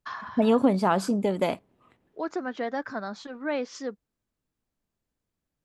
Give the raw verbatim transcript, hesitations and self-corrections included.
很有混淆性，对不对？我怎么觉得可能是瑞士